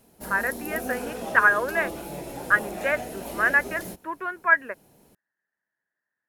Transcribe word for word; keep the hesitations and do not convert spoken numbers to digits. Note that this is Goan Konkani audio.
भारतीय सैनीक चाळवले आनी ते दुस्मानाचेर तुटून पडले.